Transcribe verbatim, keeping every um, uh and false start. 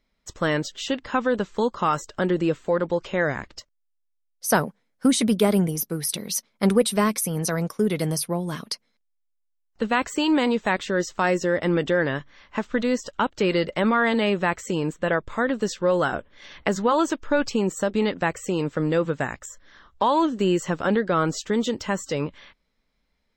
plans should cover the full cost under the Affordable Care Act. So, who should be getting these boosters, and which vaccines are included in this rollout? The vaccine manufacturers Pfizer and Moderna have produced updated mRNA vaccines that are part of this rollout, as well as a protein subunit vaccine from Novavax. All of these have undergone stringent testing